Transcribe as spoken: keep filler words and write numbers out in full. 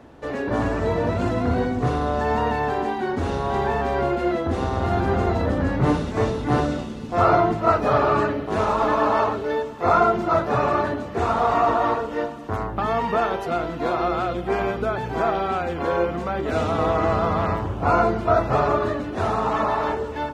Hamvatan gel gidelim kayvermeye. Hamvatan